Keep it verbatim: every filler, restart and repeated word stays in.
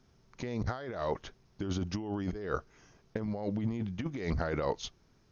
gang hideout, there's a jewelry there. And while we need to do gang hideouts,